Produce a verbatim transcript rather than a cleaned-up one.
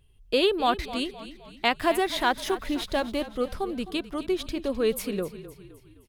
এই মঠটি এক হাজার সাতশো খ্রিষ্টাব্দের প্রথম দিকে প্রতিষ্ঠিত হয়েছিল।